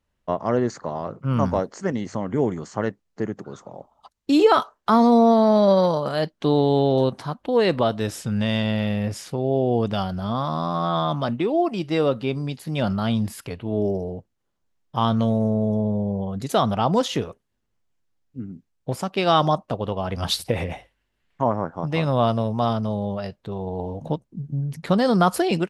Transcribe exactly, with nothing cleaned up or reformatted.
あ、あれですか？なんうん。か常にその料理をされてるってことですか？いや、あのーえっと、例えばですね、そうだな。まあ、料理では厳密にはないんですけど、あのー実はあの、ラム酒、うん。お酒が余ったことがありまして、はいはいはいはい。っていうのは、あの、まあ、あの、えっと、こ、去年の夏にぐ